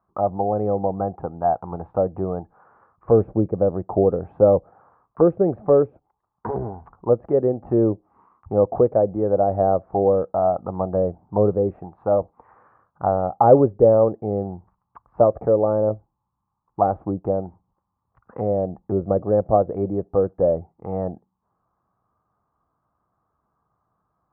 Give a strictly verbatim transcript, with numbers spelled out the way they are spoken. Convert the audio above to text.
of Millennial Momentum that I'm going to start doing first week of every quarter. So first things first, let's get into, you know, a quick idea that I have for uh, the Monday motivation. So uh, I was down in South Carolina last weekend, and it was my grandpa's eightieth birthday, and